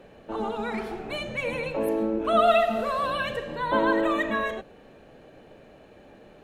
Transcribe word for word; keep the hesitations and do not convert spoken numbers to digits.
Or human beings, born good, bad, or neither.